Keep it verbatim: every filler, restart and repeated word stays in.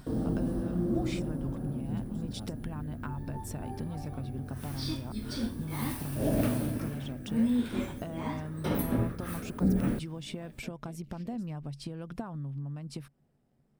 musi według mnie mieć te plany A, B, C i to nie jest jakaś wielka paranoja, tyle rzeczy, bo to na przykład sprawdziło się przy okazji pandemii, a właściwie lockdownu, w momencie, w